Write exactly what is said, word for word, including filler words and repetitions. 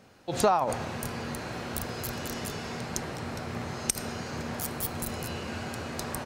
口罩。